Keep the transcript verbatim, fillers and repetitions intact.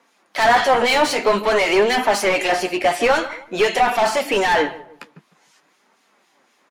Cada torneo se compone de una fase de clasificación y otra fase final.